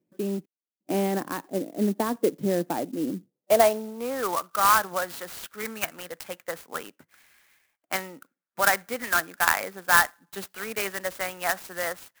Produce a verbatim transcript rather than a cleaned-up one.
and, I, and in fact, it terrified me. And I knew God was just screaming at me to take this leap. And what I didn't know, you guys, is that just three days into saying yes to this,